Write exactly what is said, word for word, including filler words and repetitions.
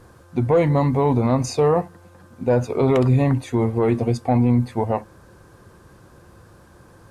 The boy mumbled an answer that allowed him to avoid responding to her.